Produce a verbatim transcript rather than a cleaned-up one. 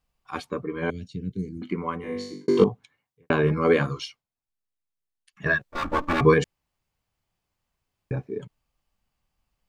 hasta primero de bachillerato y el último año de instituto era de nueve a dos. Era para poder estudiar.